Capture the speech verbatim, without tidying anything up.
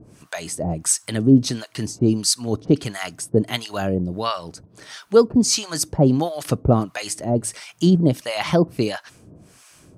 based eggs in a region that consumes more chicken eggs than anywhere in the world? Will consumers pay more for plant-based eggs even if they are healthier?